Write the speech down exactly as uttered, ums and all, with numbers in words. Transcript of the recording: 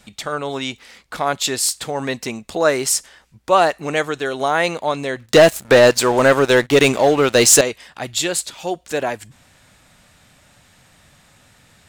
eternally conscious, tormenting place. But whenever they're lying on their deathbeds or whenever they're getting older, they say, I just hope that I've